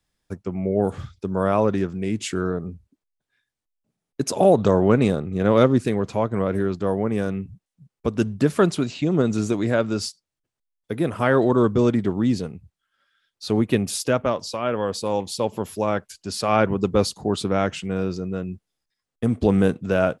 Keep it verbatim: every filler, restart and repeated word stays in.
like the more the morality of nature, and it's all Darwinian. You know, everything we're talking about here is Darwinian. But the difference with humans is that we have this, again, higher order ability to reason. So we can step outside of ourselves, self-reflect, decide what the best course of action is, and then implement that